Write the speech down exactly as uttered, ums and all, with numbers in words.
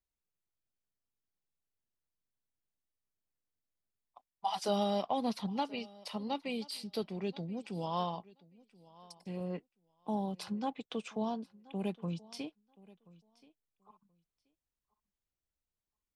맞아. 어, 나 잔나비, 잔나비 진짜 노래 너무 좋아. 그, 어, 잔나비 또 좋아하는 노래 뭐 있지?